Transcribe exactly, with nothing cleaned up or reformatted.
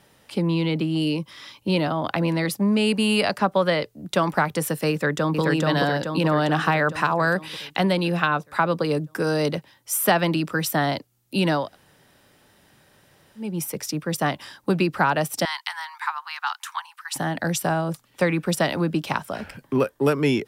community. You know, I mean, there's maybe a couple that don't practice a faith or don't believe in a, you know, in a higher power. And then you have probably a good seventy percent, you know, maybe sixty percent would be Protestant, and then probably about twenty percent or so, thirty percent it would be Catholic. Let, let me